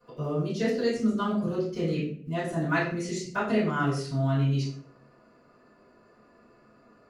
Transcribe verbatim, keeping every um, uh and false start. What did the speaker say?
Mi često recimo znamo ko roditelji, ja sam na majku misliš si pa premali su oni, niš